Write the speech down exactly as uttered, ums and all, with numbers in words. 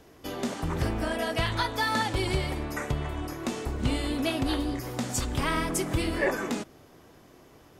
夢に近づく